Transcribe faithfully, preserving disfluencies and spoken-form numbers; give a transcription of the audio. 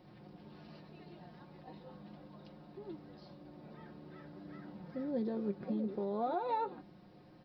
It really does look painful. Ah!